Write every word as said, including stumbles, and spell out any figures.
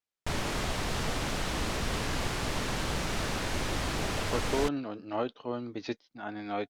Protonen und Neutronen besitzen eine